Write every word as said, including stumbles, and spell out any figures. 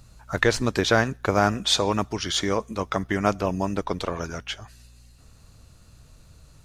Aquest mateix any quedà en segona posició del Campionat del món de contrarellotge.